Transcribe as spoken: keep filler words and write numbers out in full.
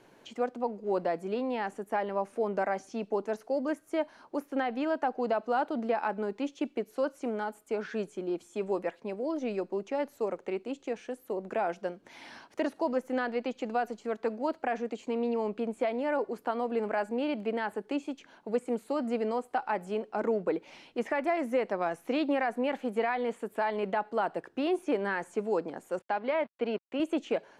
две тысячи четвёртого года отделение Социального фонда России по Тверской области установило такую доплату для тысячи пятисот семнадцати жителей. Всего Верхневолжья ее получают сорок три тысячи шестьсот граждан. В Тверской области на две тысячи двадцать четвёртый год прожиточный минимум пенсионера установлен в размере двенадцать тысяч восемьсот девяносто один рубль. Исходя из этого, средний размер федеральной социальной доплаты к пенсии на сегодня составляет три тысячи